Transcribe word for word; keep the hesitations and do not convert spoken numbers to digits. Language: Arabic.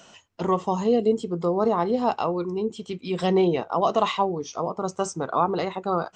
الرفاهية اللي انت بتدوري عليها، او ان انت تبقي غنية، او اقدر احوش، او اقدر استثمر، او اعمل اي حاجة